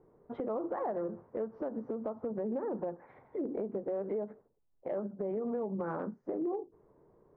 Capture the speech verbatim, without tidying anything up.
tirou zero. Eu só disse, não posso fazer nada. Entendeu? Eu, eu dei o meu máximo